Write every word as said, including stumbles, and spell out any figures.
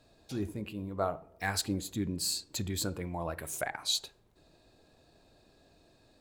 Actually thinking about asking students to do something more like a fast.